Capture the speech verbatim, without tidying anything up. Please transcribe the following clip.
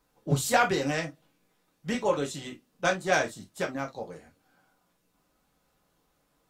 有写明的，美国就是咱遮的是占领国的。